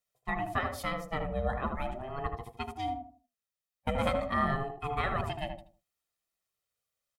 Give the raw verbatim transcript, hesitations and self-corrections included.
thirty-five shows that we were outright, we went up to fifty. And then, um, and now I think I,